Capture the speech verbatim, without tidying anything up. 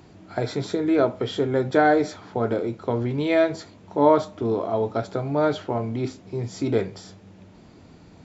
I sincerely apologise for the inconvenience caused to our customers from this incidents